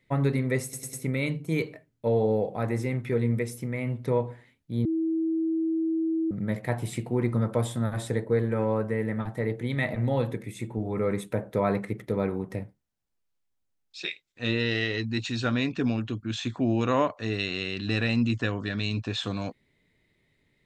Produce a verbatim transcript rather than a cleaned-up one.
Fondo di investimenti o ad esempio l'investimento in mercati sicuri come possono essere quello delle materie prime è molto più sicuro rispetto alle criptovalute. Sì, è decisamente molto più sicuro e le rendite ovviamente sono